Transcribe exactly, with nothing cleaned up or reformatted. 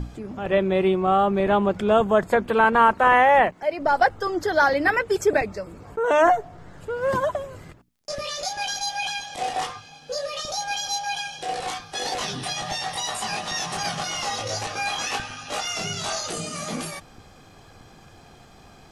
अरे मेरी माँ, मेरा मतलब व्हाट्सएप चलाना आता है। अरे बाबा तुम चला लेना, मैं पीछे बैठ जाऊंगी।